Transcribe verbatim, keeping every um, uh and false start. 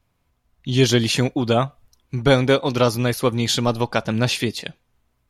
"Jeżeli się uda, będę od razu najsławniejszym adwokatem na świecie."